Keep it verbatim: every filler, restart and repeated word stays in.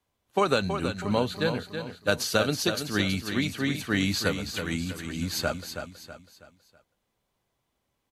For the Nutrimost dinner. That's seven six three, three three three, seven three three seven.